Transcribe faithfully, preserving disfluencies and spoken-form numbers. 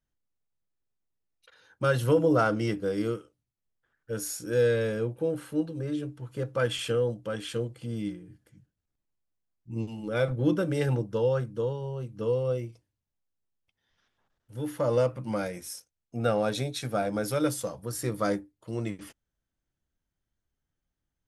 Mas vamos lá, amiga. Eu, eu, é, eu confundo mesmo porque é paixão, paixão que hum, aguda mesmo, dói, dói, dói. Vou falar mais. Não, a gente vai, mas olha só, você vai com uniforme